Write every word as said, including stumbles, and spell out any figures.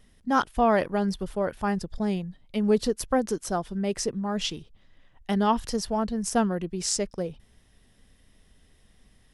Not far it runs before it finds a plain, in which it spreads itself and makes it marshy, and oft 'tis wont in summer to be sickly.